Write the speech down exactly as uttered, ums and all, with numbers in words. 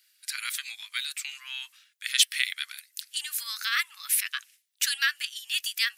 طرف مقابلتون رو بهش پی ببرید. اینو واقعا موافقم، چون من به اینه دیدم